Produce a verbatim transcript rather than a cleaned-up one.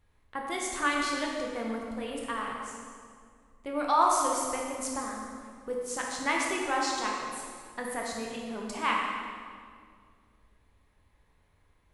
At this time she looked at them with pleased eyes. They were all so spick and span, with such nicely brushed jackets and such neatly combed hair.